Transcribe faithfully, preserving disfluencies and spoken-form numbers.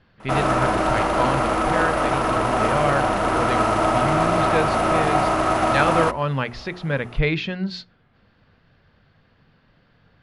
If you didn't have a tight bond with a parent, they don't know who they are, or they were abused as kids. Now they're on like six medications.